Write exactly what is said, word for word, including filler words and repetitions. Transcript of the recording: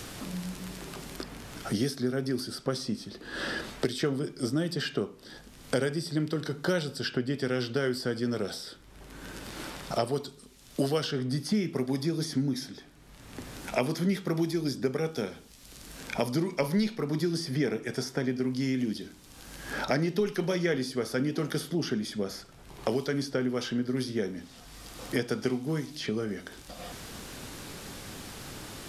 Если родился Спаситель. Причем вы знаете что? Родителям только кажется, что дети рождаются один раз. А вот у ваших детей пробудилась мысль. А вот в них пробудилась доброта. А в, дру... а в них пробудилась вера. Это стали другие люди. Они только боялись вас, они только слушались вас. А вот они стали вашими друзьями. Это другой человек.